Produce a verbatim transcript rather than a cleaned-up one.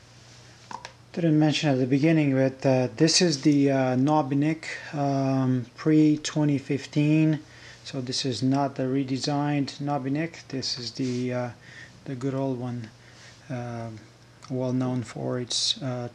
Didn't mention at the beginning, but uh, this is the uh, Nobinic um, pre twenty fifteen. So this is not the redesigned Nobinic. This is the uh, the good old one, uh, well known for its uh,